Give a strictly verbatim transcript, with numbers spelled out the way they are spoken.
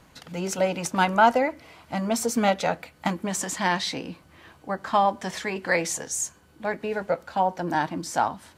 These ladies, my mother and Missus Medjuk and Missus Hashie, were called the Three Graces. Lord Beaverbrook called them that himself.